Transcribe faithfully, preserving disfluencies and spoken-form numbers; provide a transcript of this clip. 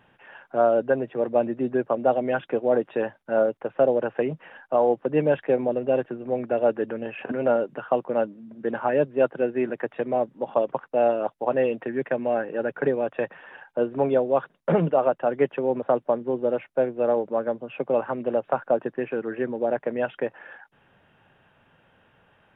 دنه چې ور باندې دي دوی په همدغه میاشت کې غواړي چې تر سره ورسوي او په دې میاشت کې معلومدار چې زموږ دغه د ډونیشنونه د خلکو نه بنهایت زیات راځي. لکه چې ما مخکې پخوانۍ انټرویو کې ما یاده کړې وه چې زموږ یو وخت دغه ټارګټ چې و مثال پنځوس زره شپږ زره و مګم شکر الحمدلله سخت کال چې تېر شو روژې مبارکه میاشت کې